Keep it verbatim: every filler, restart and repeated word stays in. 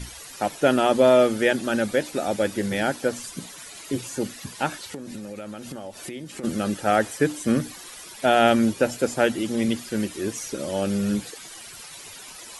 Habe dann aber während meiner Bachelorarbeit gemerkt, dass ich so acht Stunden oder manchmal auch zehn Stunden am Tag sitzen, ähm, dass das halt irgendwie nichts für mich ist. Und